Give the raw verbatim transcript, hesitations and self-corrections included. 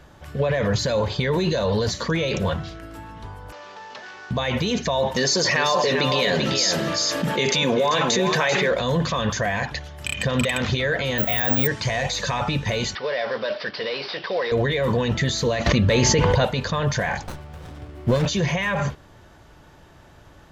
Whatever, so here we go. Let's create one. By default, this is how, this is it, how begins. it begins. If you if want you to want type to... your own contract, come down here and add your text, copy, paste, whatever, but for today's tutorial, we are going to select the basic puppy contract. Once you have